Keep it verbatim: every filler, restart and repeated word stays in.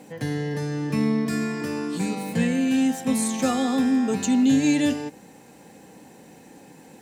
Your faith was strong, but you needed